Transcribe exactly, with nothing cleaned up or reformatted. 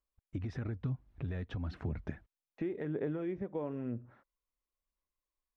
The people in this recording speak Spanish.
y que ese reto le ha hecho más fuerte. Sí, él, él lo dice con,